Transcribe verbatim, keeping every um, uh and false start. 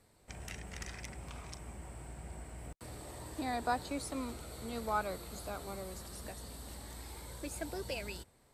Here, I bought you some new water because that water was disgusting. With some blueberries.